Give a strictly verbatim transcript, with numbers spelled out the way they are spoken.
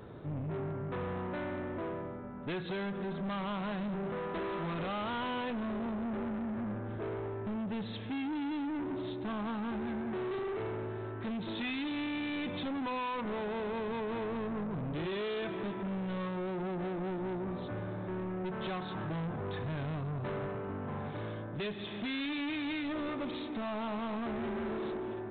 This earth is mine, what I own, and this field stars can see tomorrow, and if it knows, it just won't tell. This field of stars